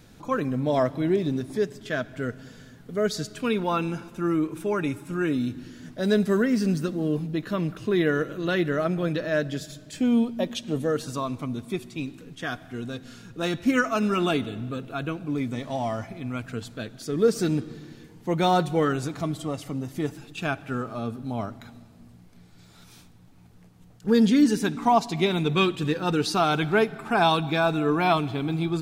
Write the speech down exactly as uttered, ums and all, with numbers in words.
According to Mark, we read in the fifth chapter, verses twenty-one through forty-three, and then for reasons that will become clear later, I'm going to add just two extra verses on from the fifteenth chapter. They, they appear unrelated, but I don't believe they are in retrospect. So listen for God's word as it comes to us from the fifth chapter of Mark. When Jesus had crossed again in the boat to the other side, a great crowd gathered around him, and he was